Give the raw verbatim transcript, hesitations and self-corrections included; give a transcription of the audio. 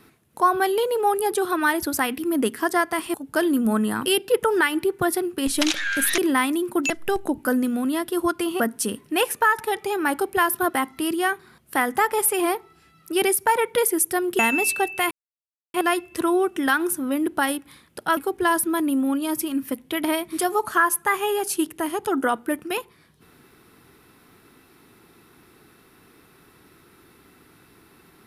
Commonly pneumonia जो हमारे society में देखा जाता है कोक्कल निमोनिया, अस्सी टू नब्बे परसेंट पेशेंट इसकी लाइनिंग को स्ट्रेप्टोकोक्कल निमोनिया के होते हैं बच्चे। नेक्स्ट बात करते हैं माइकोप्लाज्मा बैक्टीरिया फैलता कैसे है। ये रेस्पिरेटरी सिस्टम की डैमेज करता है like throat, lungs, wind pipe. तो माइकोप्लाज्मा निमोनिया से इन्फेक्टेड है। जब वो खांसता है या छींकता है तो ड्रॉपलेट में